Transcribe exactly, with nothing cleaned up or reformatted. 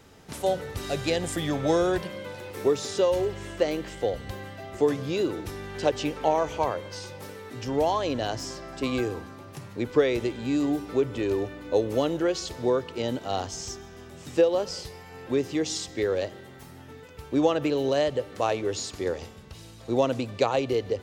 Thankful again for your word. We're so thankful for you touching our hearts, drawing us to you. We pray that you would do a wondrous work in us. Fill us with your Spirit. We want to be led by your Spirit. We want to be guided